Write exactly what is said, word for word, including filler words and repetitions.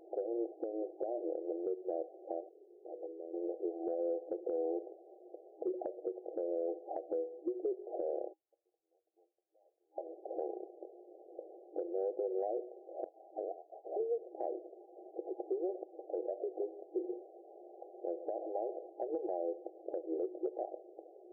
Strange things gather in the midnight hush, and among the who moil for gold, the epic tales have their secret tale, untold. The northern lights are a curious sight, but the clearest they ever did see, was that night on the night of Lake Lebanon.